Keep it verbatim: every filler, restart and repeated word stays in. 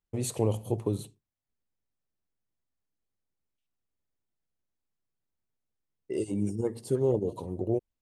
service qu'on leur propose. Exactement. Donc, en gros,